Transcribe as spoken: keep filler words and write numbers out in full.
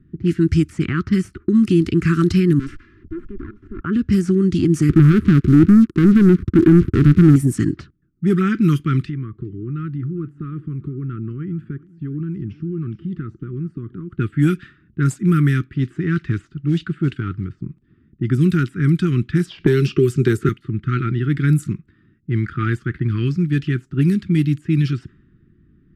diesem P C R-Test umgehend in Quarantäne muss. Das gilt auch für alle Personen, die im selben Haushalt leben, wenn sie nicht geimpft oder genesen sind. Wir bleiben noch beim Thema Corona. Die hohe Zahl von Corona-Neuinfektionen in Schulen und Kitas bei uns sorgt auch dafür, dass immer mehr P C R-Tests durchgeführt werden müssen. Die Gesundheitsämter und Teststellen stoßen deshalb zum Teil an ihre Grenzen. Im Kreis Recklinghausen wird jetzt dringend medizinisches